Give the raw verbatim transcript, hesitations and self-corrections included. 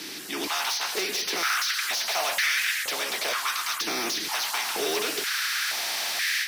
You will notice that each task is colored to indicate whether the task has been ordered